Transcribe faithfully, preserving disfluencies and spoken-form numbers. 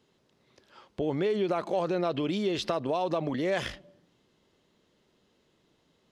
por meio da Coordenadoria Estadual da Mulher,